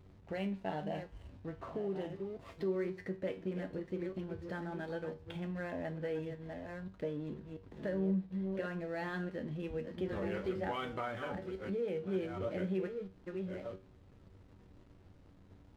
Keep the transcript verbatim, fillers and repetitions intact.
grandfather recorded stories because back then it was everything was done on a little camera and the the film going around, and he would get oh, yeah, set up. By him, yeah, yeah, yeah, okay. And he would.